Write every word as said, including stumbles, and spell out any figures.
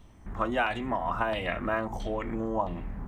เพราะยาที่หมอให้อ่ะแม่งโคตรง่วง